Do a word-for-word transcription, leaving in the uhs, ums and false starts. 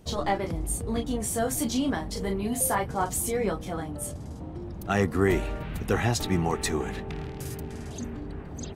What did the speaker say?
evidence linking Sosajima to the new Cyclops serial killings. I agree, but there has to be more to it.